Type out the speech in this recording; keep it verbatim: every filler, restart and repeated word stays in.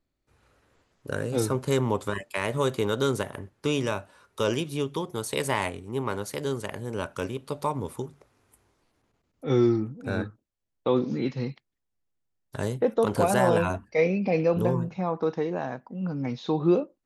Đấy, Ừ. xong thêm một vài cái thôi thì nó đơn giản. Tuy là clip YouTube nó sẽ dài nhưng mà nó sẽ đơn giản hơn là clip top top một phút. Ừ. Đấy. Ừ, tôi cũng nghĩ thế. Đấy, Thế tốt còn thật quá ra rồi, là cái ngành ông đúng đang rồi. theo tôi thấy là cũng là ngành xu hướng.